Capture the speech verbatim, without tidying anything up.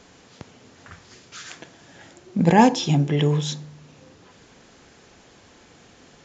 братья блюз